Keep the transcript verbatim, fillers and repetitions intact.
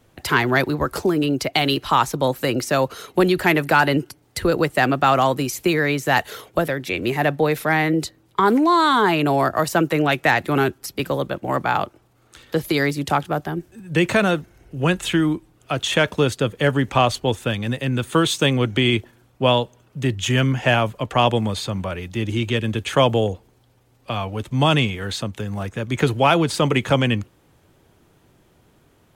time, right? We were clinging to any possible thing. So when you kind of got into it with them about all these theories that whether Jamie had a boyfriend online or or something like that, do you want to speak a little bit more about the theories you talked about them? They kind of went through a checklist of every possible thing. And, and the first thing would be, well, did Jim have a problem with somebody? Did he get into trouble uh, with money or something like that? Because why would somebody come in and